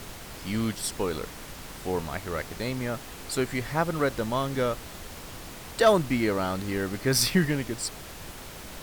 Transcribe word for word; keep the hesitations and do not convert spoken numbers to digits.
Huge spoiler for My Hero Academia. So if you haven't read the manga, don't be around here because you're gonna get